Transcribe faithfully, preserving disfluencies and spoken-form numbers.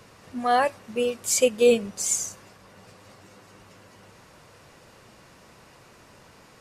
Mark beat Siggins.